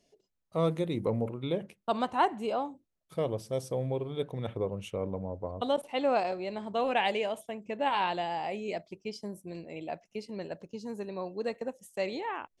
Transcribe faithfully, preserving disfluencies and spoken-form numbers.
اه قريب امر لك. طب ما تعدي اه. خلص هسه امر لك ونحضر ان شاء الله مع بعض. خلاص حلوة قوي، انا هدور عليه اصلا كده على اي ابلكيشنز من الابلكيشن من الابلكيشنز اللي موجودة كده في السريع.